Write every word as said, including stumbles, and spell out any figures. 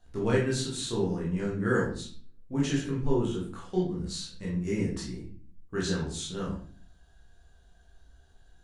the whiteness of soul in young girls, which is composed of coldness and gaiety, resembles snow.